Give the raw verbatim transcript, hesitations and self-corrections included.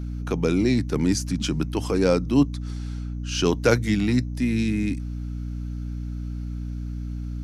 הקבלית, המיסטית שבתוך היהדות, שאותה גיליתי